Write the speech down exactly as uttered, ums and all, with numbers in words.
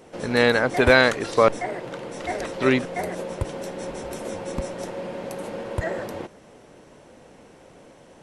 And then after that, it's like three.